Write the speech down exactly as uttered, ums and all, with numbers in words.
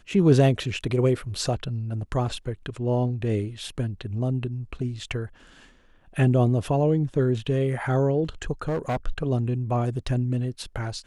She was anxious to get away from Sutton, and the prospect of long days spent in London pleased her. And on the following Thursday Harold took her up to London by the ten minutes past